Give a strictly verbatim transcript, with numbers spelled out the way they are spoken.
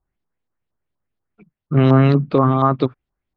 हम्म, तो हाँ तो